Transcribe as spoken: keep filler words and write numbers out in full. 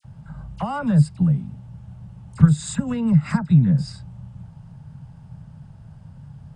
honestly pursuing happiness